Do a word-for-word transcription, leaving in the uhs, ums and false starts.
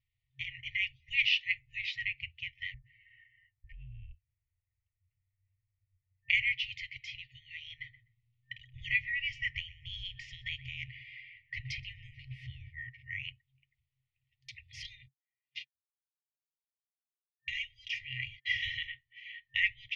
And, and I wish, I wish that I could give them the energy to continue going, whatever it is that they need so they can continue moving forward, right? So, I will try, I will